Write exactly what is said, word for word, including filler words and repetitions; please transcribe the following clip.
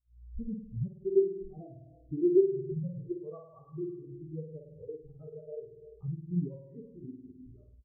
শুধু সাহায্যের ছাড়া ছেলেদের বিভিন্ন থেকে করা পাণ্ডের একটা ঘরে থাকার ব্যাপারে আমি খুবই অস্বস্তি বোধ করছিলাম।